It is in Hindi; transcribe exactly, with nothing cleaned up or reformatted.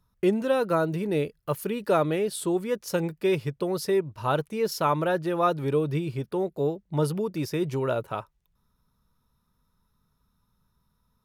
इंदिरा गांधी ने अफ़्रीका में सोवियत संघ के हितों से भारतीय साम्राज्यवाद विरोधी हितों को मज़बूती से जोड़ा था।